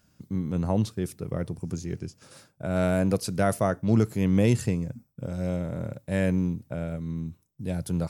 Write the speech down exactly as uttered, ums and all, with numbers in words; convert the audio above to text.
een handschrift waar het op gebaseerd is. Uh, en dat ze daar vaak moeilijker in meegingen. Uh, en um, ja, toen dacht